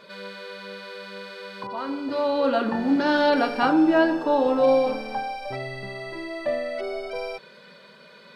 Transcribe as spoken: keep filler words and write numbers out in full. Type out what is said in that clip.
Quando la luna la cambia il color